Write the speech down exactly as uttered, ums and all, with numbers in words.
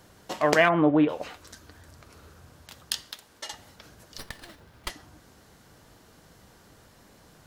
around the wheel.